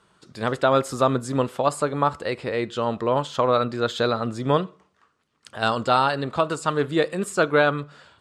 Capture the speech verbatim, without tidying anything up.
Den habe ich damals zusammen mit Simon Forster gemacht, aka Jean Blanc. Shoutout an dieser Stelle an Simon. Äh, und da in dem Contest haben wir via Instagram